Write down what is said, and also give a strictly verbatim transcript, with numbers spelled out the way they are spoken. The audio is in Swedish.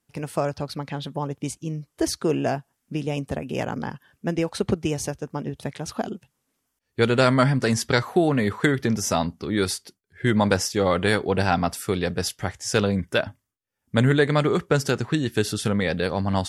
och företag som man kanske vanligtvis inte skulle vilja interagera med. Men det är också på det sättet man utvecklas själv. Ja, det där med att hämta inspiration är ju sjukt intressant, och just hur man bäst gör det och det här med att följa best practice eller inte. Men hur lägger man då upp en strategi för sociala medier om man har